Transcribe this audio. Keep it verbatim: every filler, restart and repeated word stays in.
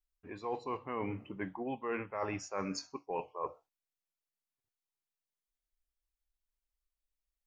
is also home to the Goulburn Valley Suns Football Club.